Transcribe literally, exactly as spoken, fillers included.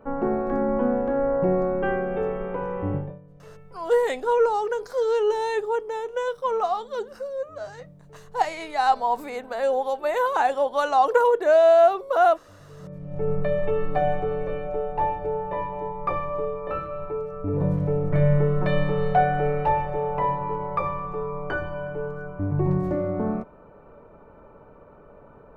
หนูเห็นเขาร้องทั้งคืนเลยคนนั้นนะเขาร้องทั้งคืนเลยให้ยามอร์ฟีนไปเขาก็ไม่หายเขาก็ร้องเท่าเดิมครับ